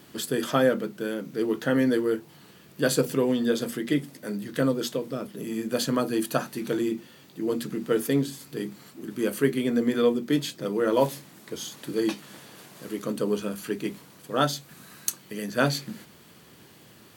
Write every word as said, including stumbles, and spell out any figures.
stay higher, but uh, they were coming, they were just a throw-in, just a free kick, and you cannot stop that. It doesn't matter if tactically you want to prepare things, they will be a free kick in the middle of the pitch. That were a lot, because today every contact was a free kick for us, against us.